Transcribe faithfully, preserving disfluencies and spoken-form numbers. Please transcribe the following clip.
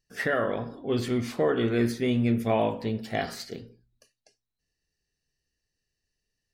Carroll was reported as being involved in casting.